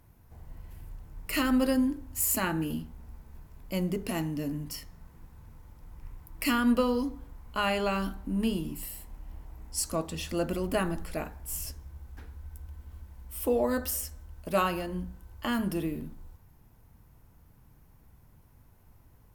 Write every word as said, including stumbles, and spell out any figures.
Cameron, Sammy, Independent. Campbell, Isla Meath, Scottish Liberal Democrats. Forbes, Ryan, Andrew,